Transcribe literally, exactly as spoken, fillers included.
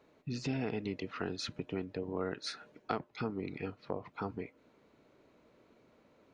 Is there any difference between the words upcoming and forthcoming?